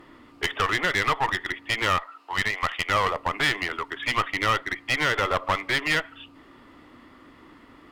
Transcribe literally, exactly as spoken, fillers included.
extraordinaria, no porque Cristina hubiera imaginado la pandemia, lo que sí imaginaba Cristina era la pandemia